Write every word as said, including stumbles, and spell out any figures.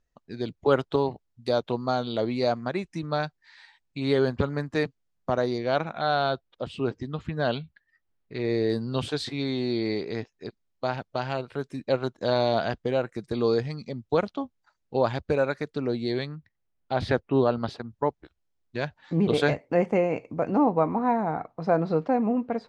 del puerto ya toman la vía marítima y eventualmente para llegar a, a su destino final, eh, no sé si eh, eh, vas, vas a, reti- a re- a- a esperar que te lo dejen en puerto o vas a esperar a que te lo lleven hacia tu almacén propio, ¿ya? Mire, Entonces, eh, este, va- no, vamos a, o sea, nosotros tenemos un